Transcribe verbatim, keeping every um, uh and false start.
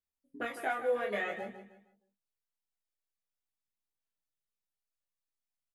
Mas dá uma olhada.